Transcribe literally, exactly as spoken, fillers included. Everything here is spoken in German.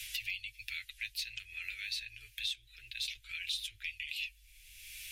die wenigen Parkplätze normalerweise nur Besuchern des Lokals zugänglich.